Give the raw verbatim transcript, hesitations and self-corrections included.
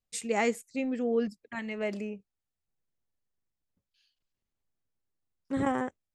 Ice cream rolls बनाने वाली। हाँ